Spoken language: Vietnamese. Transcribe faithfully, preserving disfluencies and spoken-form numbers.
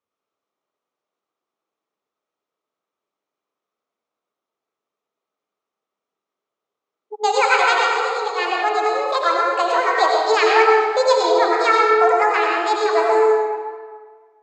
Nếu như là bạn đã xin việc làm được luôn thì sẽ có những cái chỗ nó biểu hiện đi làm luôn. Tuy nhiên thì những người muốn theo